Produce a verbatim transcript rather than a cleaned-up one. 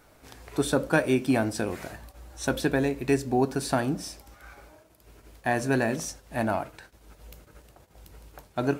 तो सबका एक ही आंसर होता है। सबसे पहले it is both science as well as an art. अगर